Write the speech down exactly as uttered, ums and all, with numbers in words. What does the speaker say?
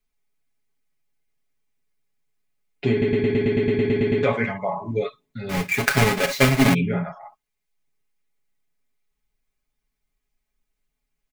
对对对对对对对对，非常棒。如果呃去看那个三 D 影院的话，